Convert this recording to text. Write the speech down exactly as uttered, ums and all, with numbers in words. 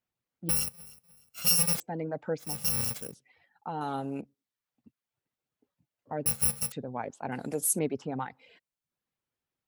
spending the personal finances, um, are to the wives. I don't know, that's maybe T M I.